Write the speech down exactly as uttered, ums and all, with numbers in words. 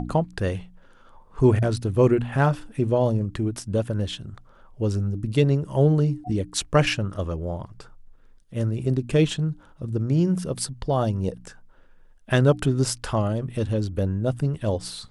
Comte, who has devoted half a volume to its definition, was in the beginning only the expression of a want, and the indication of the means of supplying it, and up to this time it has been nothing else.